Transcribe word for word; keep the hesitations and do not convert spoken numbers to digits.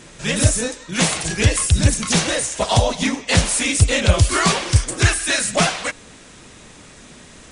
Listen, listen to this, listen to this, for all you M Cs in a crew. This is what